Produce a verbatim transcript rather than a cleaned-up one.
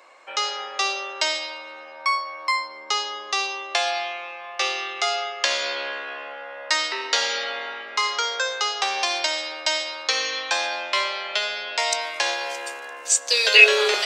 Studio.